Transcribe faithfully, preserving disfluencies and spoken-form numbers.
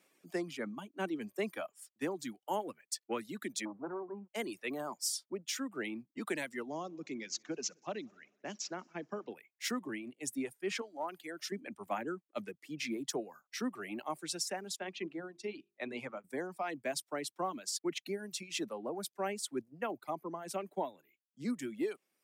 Things you might not even think of. They'll do all of it, while you could do literally anything else. With TruGreen, you can have your lawn looking as good as a putting green. That's not hyperbole. TruGreen is the official lawn care treatment provider of the P G A Tour. TruGreen offers a satisfaction guarantee, and they have a verified best price promise, which guarantees you the lowest price with no compromise on quality. You do you.